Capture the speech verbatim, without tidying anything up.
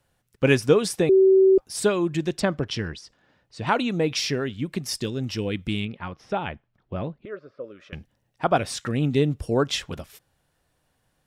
But as those things, so do the temperatures. So how do you make sure you can still enjoy being outside? Well, here's a solution. How about a screened-in porch with a